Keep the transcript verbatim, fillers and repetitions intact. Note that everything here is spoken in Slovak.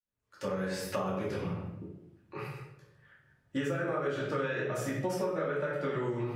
ktorá je stále prítomná. Je zaujímavé, že to je asi posledná veta, ktorú